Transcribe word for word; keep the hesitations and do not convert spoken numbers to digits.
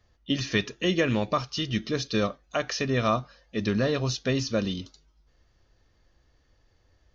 Il fait également partie du cluster Accelera et de l'Aerospace Valley.